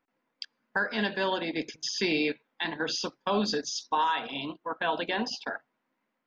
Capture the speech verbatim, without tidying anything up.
Her inability to conceive and her supposed spying were held against her.